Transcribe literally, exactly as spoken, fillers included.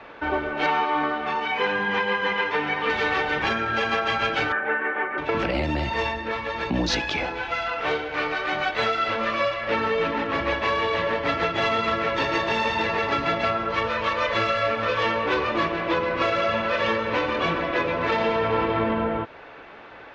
Vreme muzike.